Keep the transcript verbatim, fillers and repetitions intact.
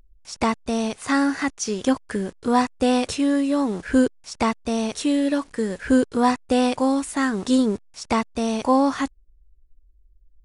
下手さんはち玉、上手きゅうよん歩、下手きゅうろく歩、上手ごさん銀、下手ごはち